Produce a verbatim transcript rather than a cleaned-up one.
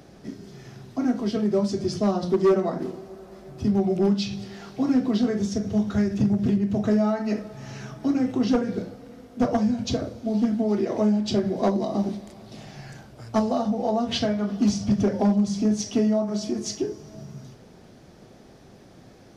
Onaj ko želi da osjeti slast u vjerovanju, ti mu omogući. Onaj ko želi da se pokaje, ti mu primi pokajanje. Onaj ko želi da, da ojača mu memorija, ojačaj mu Allahu. Allahu, olakšaj nam ispite ono svjetske i ono svjetske.